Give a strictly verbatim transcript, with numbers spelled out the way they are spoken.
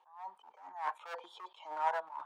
واقعا دیدن افرادی که کنار ما